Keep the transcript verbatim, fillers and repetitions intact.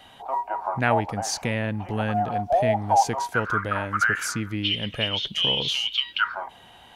Now we can scan, blend, and ping the six filter bands with C V and panel controls.